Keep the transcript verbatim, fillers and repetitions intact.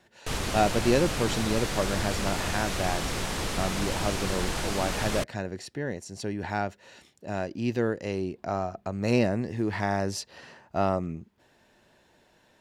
Uh, but the other person, the other partner has not had that, um, the husband or, or wife had that kind of experience. And so you have uh, either a uh, a man who has um,